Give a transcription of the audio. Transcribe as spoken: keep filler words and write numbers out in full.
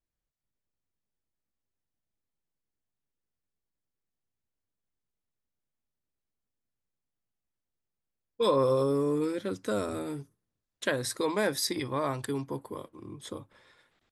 Oh, in realtà, cioè, secondo me sì, va anche un po' qua, non so.